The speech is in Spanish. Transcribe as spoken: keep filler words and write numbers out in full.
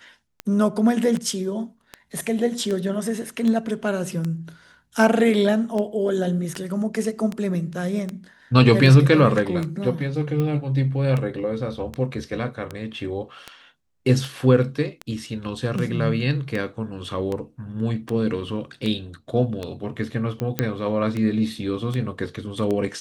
No como el del chivo. Es que el del chivo, yo no sé si es que en la preparación arreglan o, o el almizcle como que se complementa bien, No, yo pero es pienso que que lo con el cuy arreglan. Yo no. pienso que eso es algún tipo de arreglo de sazón porque es que la carne de chivo es fuerte y si no se arregla Ujú. bien queda con un sabor muy poderoso e incómodo porque es que no es como que dé un sabor así delicioso, sino que es que es un sabor